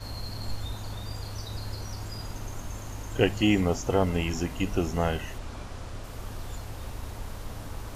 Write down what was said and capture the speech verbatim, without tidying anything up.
Какие иностранные языки ты знаешь?